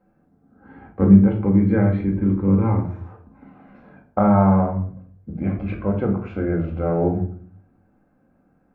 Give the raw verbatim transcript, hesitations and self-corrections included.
Pamiętasz, powiedziałaś je tylko raz, a jakiś pociąg przejeżdżał.